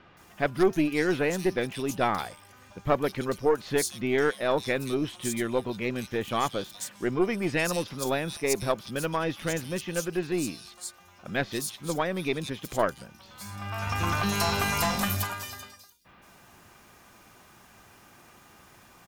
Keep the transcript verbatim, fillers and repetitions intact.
have droopy ears, and eventually die. The public can report sick deer, elk, and moose to your local Game and Fish office. Removing these animals from the landscape helps minimize transmission of the disease. A message from the Wyoming Game and Fish Department.